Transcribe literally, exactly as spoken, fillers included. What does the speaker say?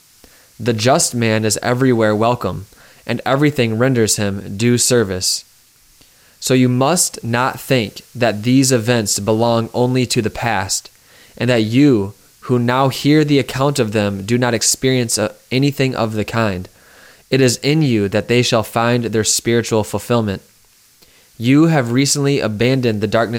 The just man is everywhere welcome, and everything renders him due service. So you must not think that these events belong only to the past, and that you, who now hear the account of them, do not experience anything of the kind. It is in you that they shall find their spiritual fulfillment. You have recently abandoned the darkness